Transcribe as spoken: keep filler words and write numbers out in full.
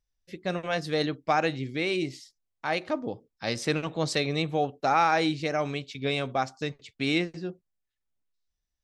ficando mais velho, para de vez, aí acabou. Aí você não consegue nem voltar, aí geralmente ganha bastante peso.